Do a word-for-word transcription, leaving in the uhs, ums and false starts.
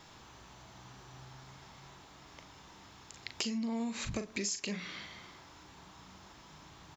кино в подписке